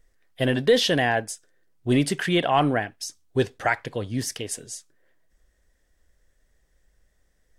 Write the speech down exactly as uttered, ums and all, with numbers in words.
And in addition adds, we need to create on-ramps with practical use cases.